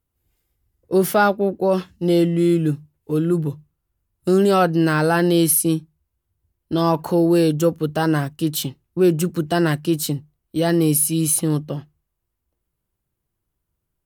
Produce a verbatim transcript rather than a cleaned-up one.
Ofe akwụkwọ na-elu ilu olugbo, nri ọdịnala na-esi n'ọkụ wee jupụta na kichin wee jupụta na kichin ya na-esi ísì ụtọ.